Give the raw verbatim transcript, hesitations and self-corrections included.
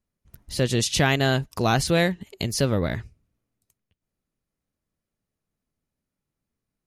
such as china, glassware, and silverware.